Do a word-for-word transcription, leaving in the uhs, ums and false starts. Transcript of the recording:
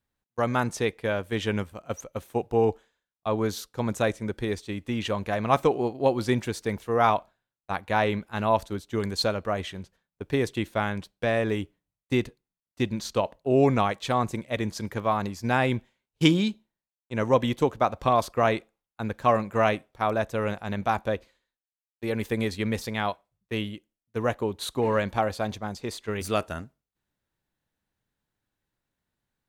romantic uh, vision of, of of football. I was commentating the P S G Dijon game, and I thought what was interesting throughout that game and afterwards during the celebrations, the P S G fans barely did didn't stop all night chanting Edinson Cavani's name. He, you know, Robbie, you talk about the past great and the current great, Paoletta and, and Mbappe. The only thing is you're missing out the the record scorer in Paris Saint-Germain's history. Zlatan.